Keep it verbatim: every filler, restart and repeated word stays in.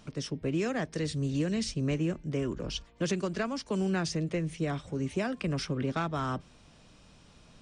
superior a tres millones y medio de euros. Nos encontramos con una sentencia judicial que nos obligaba a